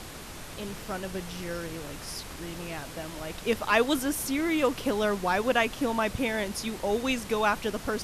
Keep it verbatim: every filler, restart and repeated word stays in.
in front of a jury, like, screaming at them, like, if I was a serial killer, why would I kill my parents? You always go after the person